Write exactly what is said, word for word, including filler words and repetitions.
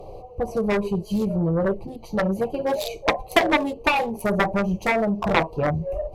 Posuwał się dziwnym, rytmicznym, z jakiegoś obcego mi tańca zapożyczonym krokiem.